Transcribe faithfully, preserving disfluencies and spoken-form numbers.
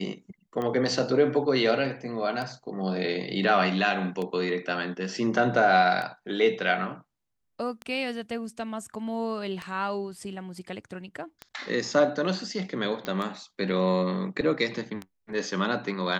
Y como que me saturé un poco y ahora tengo ganas como de ir a bailar un poco directamente, sin tanta letra, ¿no? Ok, o sea, ¿te gusta más como el house y la música electrónica? Exacto, no sé si es que me gusta más, pero creo que este fin de semana tengo ganas